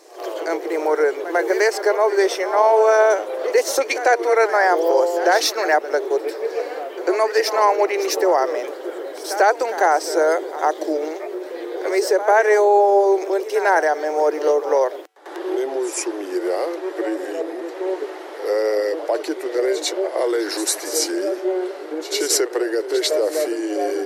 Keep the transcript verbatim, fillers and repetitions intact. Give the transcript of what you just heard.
în primul rând. Mă gândesc că în optzeci și nouă, deci sub dictatură noi am fost, da, și nu ne-a plăcut. În optzeci și nouă au murit niște oameni. Statul în casă, acum, mi se pare o întinare a memoriilor lor. Nemulțumirea privind uh, pachetul de legi ale justiției, ce se pregătește a fi